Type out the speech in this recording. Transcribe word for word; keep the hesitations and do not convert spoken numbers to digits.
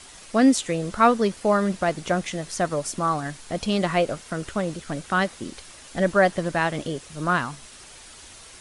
One stream, probably formed by the junction of several smaller, attained a height of from twenty to twenty-five feet, and a breadth of about an eighth of a mile.